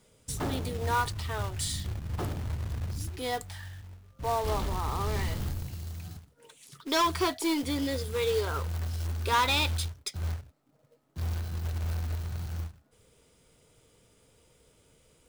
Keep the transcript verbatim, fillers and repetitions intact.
We do not count. Skip. Blah blah blah. Alright. No cutscenes in this video. Got it?